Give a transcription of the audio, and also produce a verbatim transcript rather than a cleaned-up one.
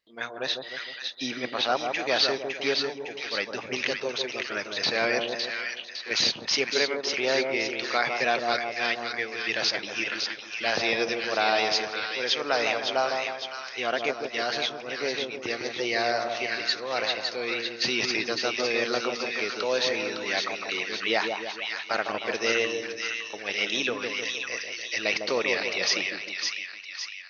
mejores, y me pasaba mucho que hace un tiempo, por ahí dos mil catorce, cuando la empecé a ver, pues siempre me ocurría de que tocaba esperar más de un año que volviera a salir la siguiente temporada y así, por eso la dejé a un lado, y ahora que pues ya se supone que definitivamente ya finalizó, ahora sí estoy, sí, estoy tratando de verla como que todo es seguido, ya como que ya, para no perder el, como el, el hilo en, en la historia y así.